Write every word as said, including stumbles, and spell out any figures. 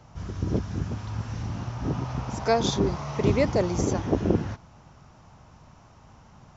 скажи привет алиса